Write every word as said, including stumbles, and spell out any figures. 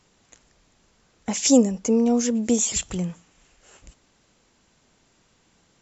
афина ты меня уже бесишь блин